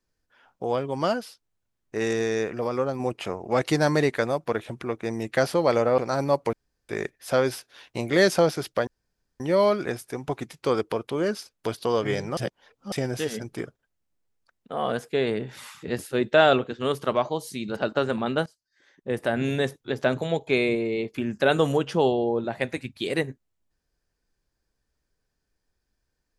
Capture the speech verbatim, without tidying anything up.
o algo más, eh, lo valoran mucho. O aquí en América, ¿no? Por ejemplo, que en mi caso valoraron, ah, no, pues este, sabes inglés, sabes español, este, un poquitito de portugués, pues todo bien, ¿no? Sí, sí, en ese Sí. sentido. No, es que es ahorita lo que son los trabajos y las altas demandas están, es- están como que filtrando mucho la gente que quieren.